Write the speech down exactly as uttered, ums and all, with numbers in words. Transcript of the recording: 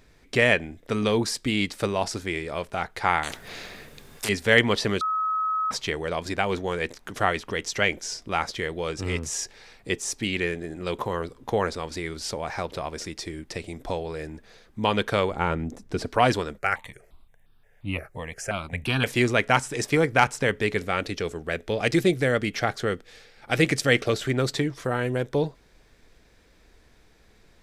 Again, the low speed philosophy of that car is very much similar to last year, where obviously that was one of Ferrari's great strengths last year, was mm. its its speed in, in low cor- corners. And obviously it was sort of helped obviously to taking pole in Monaco and the surprise one in Baku. Yeah, or it excelled. And again, it feels like that's it feels like that's their big advantage over Red Bull. I do think there'll be tracks where I think it's very close between those two, Ferrari and Red Bull.